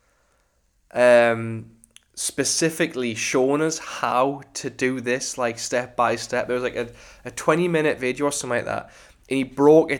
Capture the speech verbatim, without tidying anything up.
um, specifically showing us how to do this, like step by step. There was like a, a twenty minute video or something like that, and he broke it